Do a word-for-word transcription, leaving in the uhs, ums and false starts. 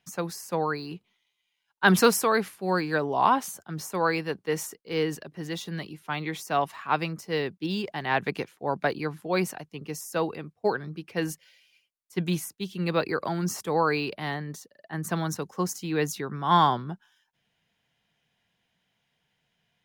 so sorry. I'm so sorry for your loss. I'm sorry that this is a position that you find yourself having to be an advocate for, but your voice, I think, is so important because to be speaking about your own story and and someone so close to you as your mom,